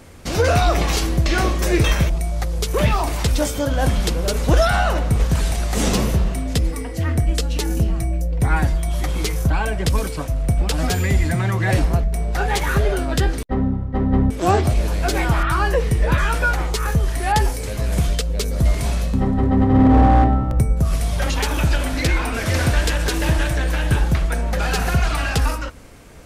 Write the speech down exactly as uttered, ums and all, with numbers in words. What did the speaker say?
Just a left. Attack this champion. تعال تعال دي فرصة. أنا بقى الميجي زمانه جاي. ابعد عني من المجال. ابعد عني يا عم ابعد عني الخيال.